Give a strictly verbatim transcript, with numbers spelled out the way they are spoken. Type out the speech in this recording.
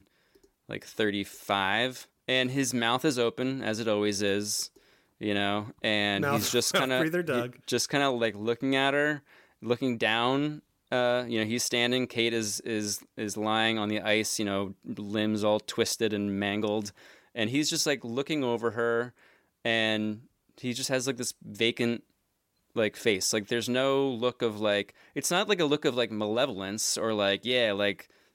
like thirty-five, and his mouth is open as it always is, you know, and mouth, he's just kind of just kind of like looking at her, looking down. Uh, you know, he's standing. Kate is is is lying on the ice, you know, limbs all twisted and mangled, and he's just like looking over her, and he just has like this vacant like face. Like there's no look of like, it's not like a look of like malevolence or like, yeah, like